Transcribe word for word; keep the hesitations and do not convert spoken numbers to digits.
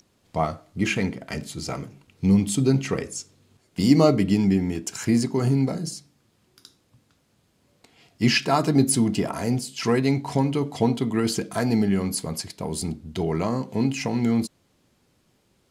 ein paar Geschenke einzusammeln. Nun zu den Trades. Wie immer beginnen wir mit Risikohinweis. Ich starte mit C U T eins Trading-Konto, Kontogröße eine Million zwanzigtausend Dollar und schauen wir uns